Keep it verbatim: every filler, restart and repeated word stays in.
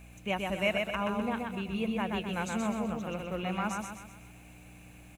de acceder a una vivienda digna. Son algunos de los problemas